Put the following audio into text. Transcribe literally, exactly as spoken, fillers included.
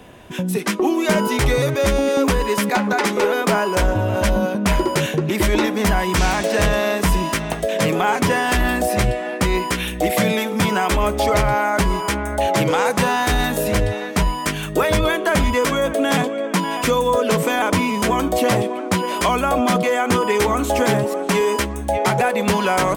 Say, who ya tikebe where they scatter the ballad? If you live in an emergency, emergency. Eh. If you live in a mortuary, emergency. When you enter, you dey break neck. Show all of fair, be you one check. All of my gay, I know they want stress. Yeah, I got the moolah.